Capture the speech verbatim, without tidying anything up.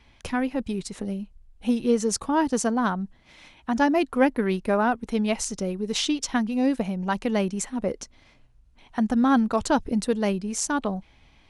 Carry her beautifully. He is as quiet as a lamb, and I made Gregory go out with him yesterday with a sheet hanging over him like a lady's habit, and the man got up into a lady's saddle.